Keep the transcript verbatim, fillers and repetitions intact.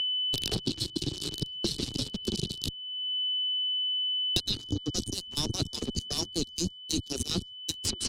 एक हजार